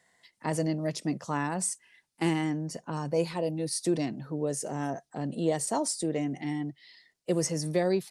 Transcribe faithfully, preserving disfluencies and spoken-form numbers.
as an enrichment class. And uh, they had a new student who was uh, an E S L student, and it was his very